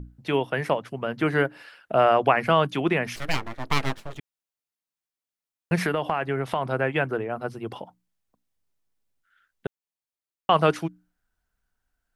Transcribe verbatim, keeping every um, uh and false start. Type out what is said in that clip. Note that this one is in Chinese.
就很少出门，就是呃晚上九点十点的时候带他出去。平时的话就是放他在院子里让他自己跑，放他出。